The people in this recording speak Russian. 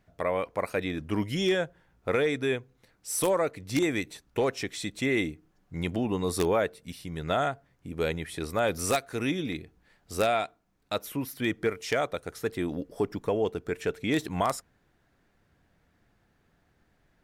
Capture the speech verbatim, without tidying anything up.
проходили другие рейды. сорок девять точек сетей, не буду называть их имена, ибо они все знают, закрыли за отсутствие перчаток. А, кстати, хоть у кого-то перчатки есть, Маск